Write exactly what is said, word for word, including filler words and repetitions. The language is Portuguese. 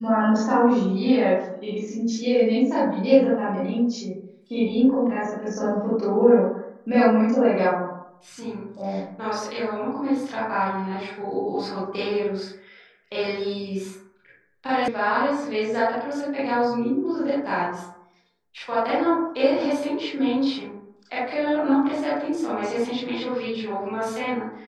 uma nostalgia, ele sentia, ele nem sabia exatamente que iria encontrar essa pessoa no futuro. Meu, muito legal. É,